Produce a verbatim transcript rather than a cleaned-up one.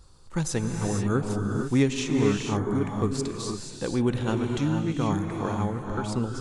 Pressing our mirth, we assured our good hostess that we would have a due regard for our personal